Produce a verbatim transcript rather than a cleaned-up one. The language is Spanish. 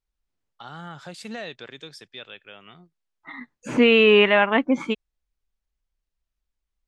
Ah, Hashi es la del perrito que se pierde, creo, ¿no? Sí, la verdad es que sí.